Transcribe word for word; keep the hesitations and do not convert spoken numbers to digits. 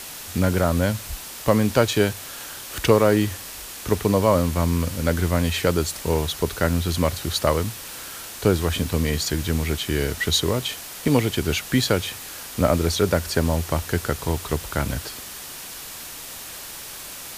nagrane. Pamiętacie, wczoraj proponowałem Wam nagrywanie świadectw o spotkaniu ze zmartwychwstałym. To jest właśnie to miejsce, gdzie możecie je przesyłać i możecie też pisać na adres redakcja małpa k k k kropka net.